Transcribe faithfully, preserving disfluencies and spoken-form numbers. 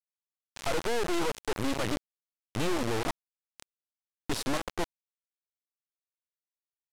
भर्गो देवस्य धीमहि धियो यो नः। इस मंत्र